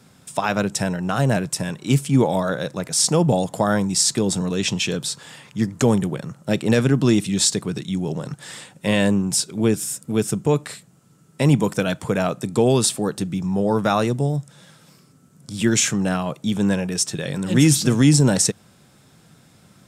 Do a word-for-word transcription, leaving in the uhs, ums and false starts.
five out of ten or nine out of ten, if you are at like a snowball acquiring these skills and relationships, you're going to win. Like inevitably, if you just stick with it, you will win. And with with the book, any book that I put out, the goal is for it to be more valuable years from now, even than it is today. And the reason the reason I say